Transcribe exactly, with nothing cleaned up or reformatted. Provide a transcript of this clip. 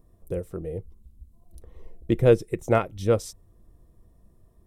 there for me, because it's not just